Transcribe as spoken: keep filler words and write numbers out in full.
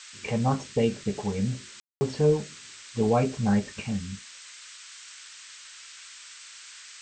cannot take the queen, also the white knight can.